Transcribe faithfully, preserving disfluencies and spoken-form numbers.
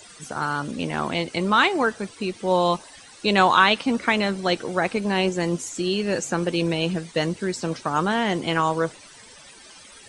Um, you know, in, in my work with people, you know, I can kind of like recognize and see that somebody may have been through some trauma, and, and I'll re-